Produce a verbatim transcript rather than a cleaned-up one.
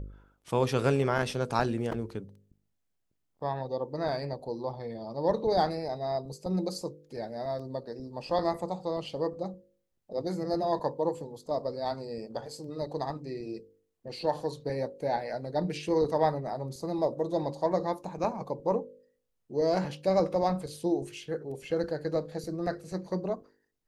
فهو شغلني معاه عشان اتعلم يعني وكده. فاهمة، ده ربنا يعينك والله. يعني انا برضو يعني انا مستني بس يعني انا المج... المشروع اللي انا فتحته انا والشباب ده، انا باذن الله ناوي اكبره في المستقبل، يعني بحيث ان انا يكون عندي مشروع خاص بيا بتاعي انا جنب الشغل. طبعا انا أنا مستني لما- برضو لما اتخرج هفتح ده هكبره، وهشتغل طبعا في السوق وفي ش... وفي شركة كده، بحيث ان انا اكتسب خبرة